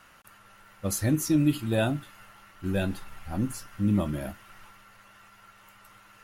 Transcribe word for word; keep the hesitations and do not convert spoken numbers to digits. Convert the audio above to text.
Was Hänschen nicht lernt, lernt Hans nimmermehr.